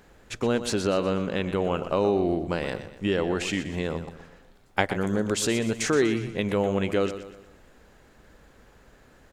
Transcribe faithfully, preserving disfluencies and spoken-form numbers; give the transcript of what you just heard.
glimpses of him and going, oh, man, yeah, we're shooting him. I can remember seeing the tree and going when he goes